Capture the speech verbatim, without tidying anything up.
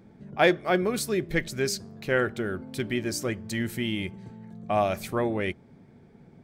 I, I mostly picked this character to be this, like, doofy, uh, throwaway